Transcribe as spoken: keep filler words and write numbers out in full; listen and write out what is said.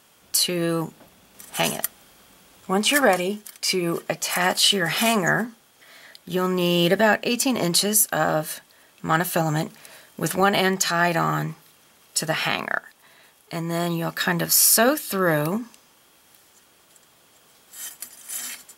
to hang it. Once you're ready to attach your hanger, you'll need about eighteen inches of monofilament with one end tied on to the hanger. And then you'll kind of sew through